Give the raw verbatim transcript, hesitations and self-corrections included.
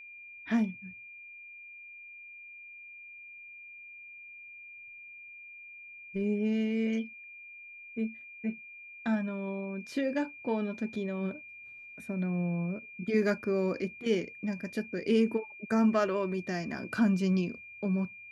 はい。えええ、で、あの、中学校の時の、その、留学を得て、なんかちょっと英語頑張ろうみたいな感じに思っ